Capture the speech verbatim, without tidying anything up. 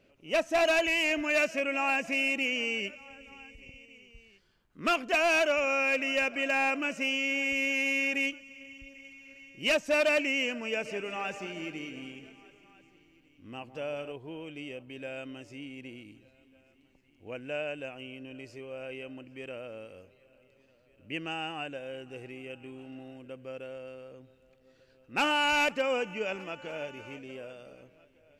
يسر لي ميسر العسير مقدار لي بلا مسير يسر لي ميسر العسير مقداره لي بلا مسير ولا لعين لسواي مدبرا بما على ظهري يدوم دبرا ما توجه المكاره ليا